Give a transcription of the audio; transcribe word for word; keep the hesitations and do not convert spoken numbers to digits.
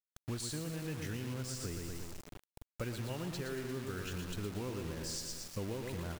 was soon in a dreamless sleep, but his momentary reversion to the wilderness awoke him at